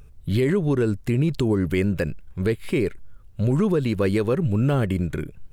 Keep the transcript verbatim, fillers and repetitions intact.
எழுவுறல் திணிதோள் வேந்தன் வெஃறேர் முழுவலி வயவர் முன்னாடின்று